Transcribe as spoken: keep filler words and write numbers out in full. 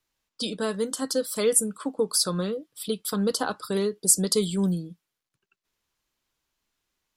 Die überwinterte Felsen-Kuckuckshummel fliegt von Mitte April bis Mitte Juni.